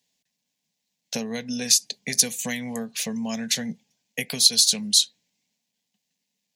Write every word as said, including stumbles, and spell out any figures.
The Red List is a framework for monitoring ecosystems.